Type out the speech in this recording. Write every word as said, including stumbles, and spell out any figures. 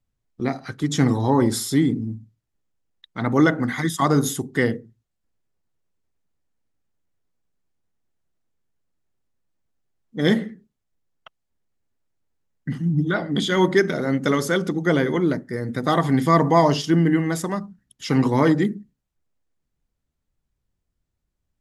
لا اكيد شنغهاي الصين. انا بقول لك من حيث عدد السكان. ايه؟ لا مش قوي كده، انت لو سألت جوجل هيقول لك. انت تعرف ان فيها اربعة وعشرين مليون نسمة شنغهاي دي؟